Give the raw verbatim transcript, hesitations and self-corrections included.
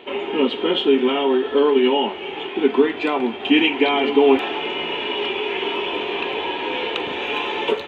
You know, especially Lowry early on. Did a great job of getting guys going.